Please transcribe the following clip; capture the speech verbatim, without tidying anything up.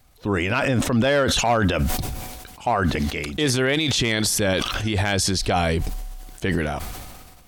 three. And, I, and from there, it's hard to hard to gauge. Is there any chance that he has this guy figured out?